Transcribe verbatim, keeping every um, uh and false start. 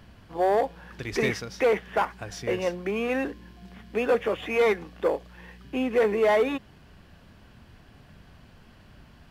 Tristezas. Tristeza Así en es. el mil, mil ochocientos, y desde ahí